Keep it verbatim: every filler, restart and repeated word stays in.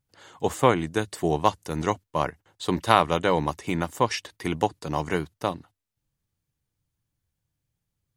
och följde två vattendroppar som tävlade om att hinna först till botten av rutan.